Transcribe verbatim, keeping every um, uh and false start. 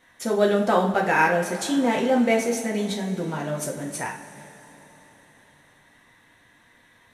Sa walong taong pag-aaral sa China, ilang beses na rin siyang dumalaw sa bansa.